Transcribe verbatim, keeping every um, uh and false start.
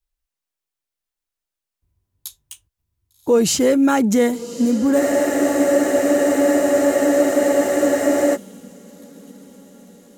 Kòṣeémájẹ ni búrẹ́dì.